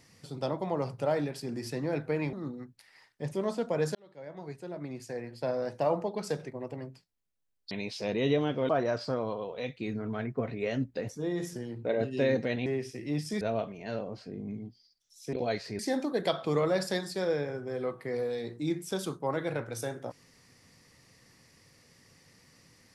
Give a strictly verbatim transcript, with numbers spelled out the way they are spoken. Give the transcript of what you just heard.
presentaron como los trailers y el diseño del Penny. "Mm, esto no se parece a lo que habíamos visto en la miniserie". O sea, estaba un poco escéptico, no te miento. Miniserie yo me acuerdo del payaso X, normal y corriente. Sí, sí. Pero este Y, Penny sí, sí. Y sí, daba miedo, sí. sí. Guay, sí. Siento que capturó la esencia de, de lo que It se supone que representa.